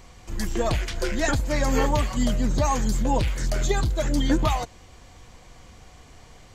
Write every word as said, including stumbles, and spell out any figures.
Бежал. Я стоял на лодке и держал весло. Чем-то уебал.